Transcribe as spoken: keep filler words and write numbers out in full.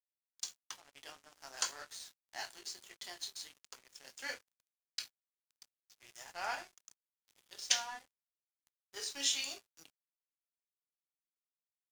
When you don't know how that works, that loosens your tension so you can pull your thread through. Through that eye, through this eye. This machine,